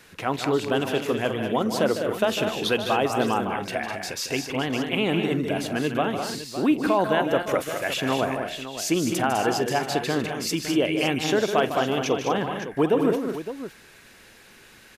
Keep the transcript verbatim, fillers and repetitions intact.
Counselors benefit from having one set of professionals advise them on their tax, estate planning, and investment advice. We call that the professional edge. Sean Todd is a tax attorney, C P A, and certified financial planner with over